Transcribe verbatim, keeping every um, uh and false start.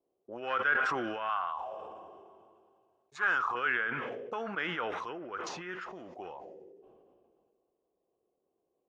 我的主啊，任何人都没有和我接触过。